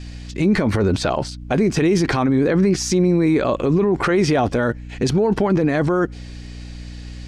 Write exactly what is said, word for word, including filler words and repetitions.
income for themselves. I think today's economy, with everything seemingly a, a little crazy out there, is more important than ever